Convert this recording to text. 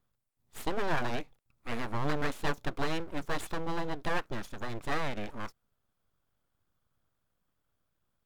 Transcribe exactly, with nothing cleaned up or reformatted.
Similarly, I have only myself to blame if I stumble in the darkness of anxiety or